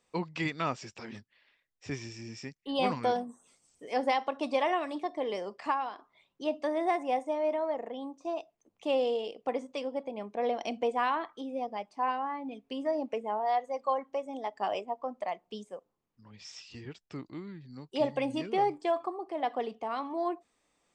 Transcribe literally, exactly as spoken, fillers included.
Ok, no, sí está bien. Sí, sí, sí, sí, sí. Y Bueno, eh, entonces, o sea, porque yo era la única que lo educaba. Y entonces hacía severo berrinche que, por eso te digo que tenía un problema. Empezaba y se agachaba en el piso y empezaba a darse golpes en la cabeza contra el piso. no es cierto. Uy, no, Y qué al principio miedo. yo como que la colitaba mucho